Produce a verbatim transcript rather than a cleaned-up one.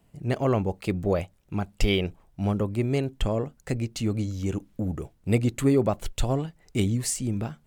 ne olombo kibwe matin mondo gimin tol ka gitiyo gi yier udo. Ne gitweyo bath tol e yiw simba